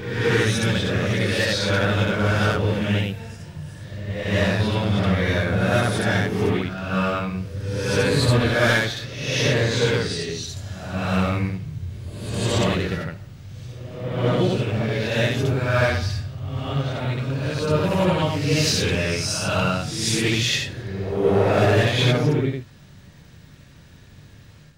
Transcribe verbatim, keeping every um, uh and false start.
Um, so this is all about shared services. Um, slightly different. About so following on from yesterday's uh, speech, uh, lecture.